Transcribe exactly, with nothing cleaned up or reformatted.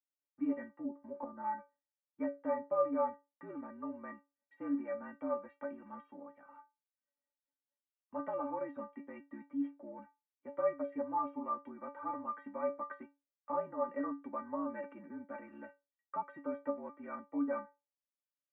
vieden puut mukanaan, jättäen paljaan kylmän nummen selviämään talvesta ilman suojaa. Matala horisontti peittyi tihkuun, ja taivas ja maa sulautuivat harmaaksi vaipaksi ainoan erottuvan maamerkin ympärille, kaksitoistavuotiaan pojan